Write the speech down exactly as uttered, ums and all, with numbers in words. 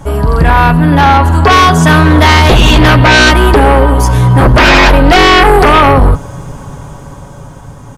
They would often love the world someday. Nobody knows, nobody knows.